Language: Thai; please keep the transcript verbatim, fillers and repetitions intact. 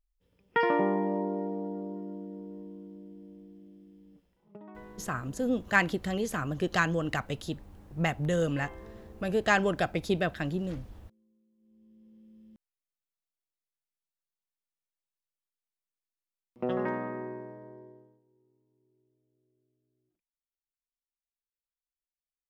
สามซึ่งการคิดครั้งที่สามมันคือการวนกลับไปคิดแบบเดิมแล้วมันคือการวนกลับไปคิดแบบครั้งที่หนึ่ง